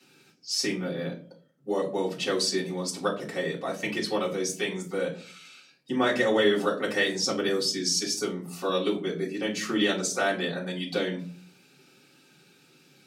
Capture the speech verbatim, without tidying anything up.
seen that it worked well for Chelsea and he wants to replicate it. But I think it's one of those things that you might get away with replicating somebody else's system for a little bit, but if you don't truly understand it and then you don't